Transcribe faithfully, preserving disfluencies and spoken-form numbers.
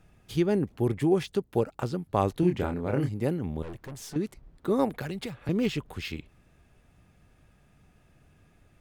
ہیوین پرجوش تہٕ پرعزم پالتو جانورن ہٕنٛدٮ۪ن مٲلکن سۭتۍ کٲم کرٕنۍ چھےٚ ہمیشہٕ خوشی۔